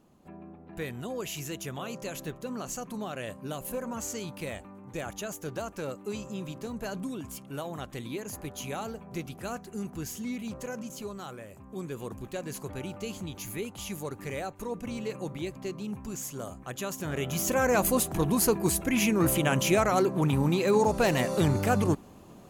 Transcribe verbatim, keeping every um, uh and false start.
Pe nouă și zece mai te așteptăm la Satu Mare, la ferma Seiche. De această dată îi invităm pe adulți la un atelier special dedicat împâslirii tradiționale, unde vor putea descoperi tehnici vechi și vor crea propriile obiecte din pâslă. Această înregistrare a fost produsă cu sprijinul financiar al Uniunii Europene în cadrul